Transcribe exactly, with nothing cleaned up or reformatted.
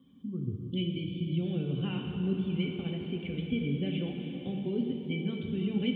Une décision rare motivée par la sécurité des agents en cause des intrusions répétées.